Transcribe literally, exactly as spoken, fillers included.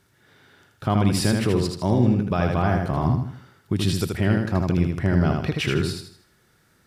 Comedy Central is owned by Viacom, which is the parent company of Paramount Pictures.